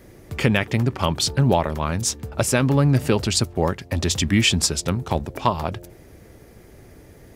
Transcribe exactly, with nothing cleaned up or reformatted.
connecting the pumps and water lines, assembling the filter support and distribution system called the pod,